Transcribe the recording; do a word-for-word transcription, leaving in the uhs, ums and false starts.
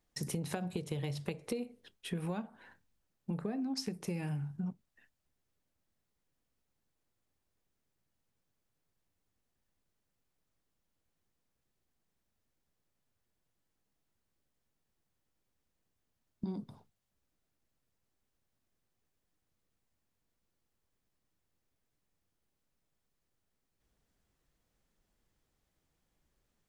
C'était une femme qui était respectée, tu vois. Donc ouais, non, c'était... euh, mm,